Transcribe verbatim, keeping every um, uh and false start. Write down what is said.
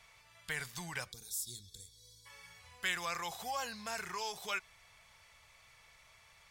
perdura para siempre. Pero arrojó al mar Rojo al